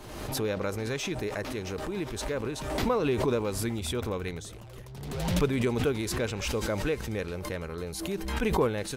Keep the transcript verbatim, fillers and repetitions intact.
своеобразной защитой от тех же пыли, песка, брызг, мало ли куда вас занесет во время съемки. Подведем итоги и скажем, что комплект Merlin Camera Lens Kit – прикольный аксессуар.